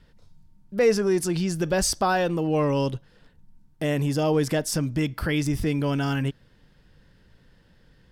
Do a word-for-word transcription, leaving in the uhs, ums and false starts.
basically it's like he's the best spy in the world, and he's always got some big crazy thing going on, and he